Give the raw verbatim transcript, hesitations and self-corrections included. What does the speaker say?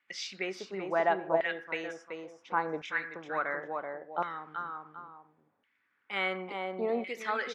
she basically, she basically wet up wet her face, face trying to drink the water. water. Um, um, and, and you know, you could tell that